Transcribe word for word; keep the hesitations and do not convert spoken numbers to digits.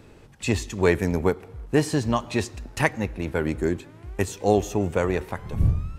just waving the whip. This is not just technically very good, it's also very effective.